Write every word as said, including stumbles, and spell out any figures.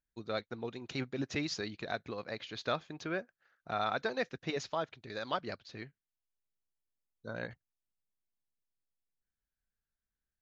all the, like the modding capabilities, so you can add a lot of extra stuff into it. Uh, I don't know if the P S five can do that. It might be able to. No.